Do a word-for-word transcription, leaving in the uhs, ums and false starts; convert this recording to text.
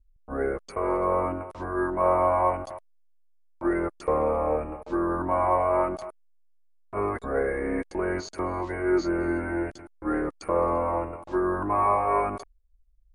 Ripton, Vermont. Ripton, Vermont. A great place to visit. Ripton, Vermont.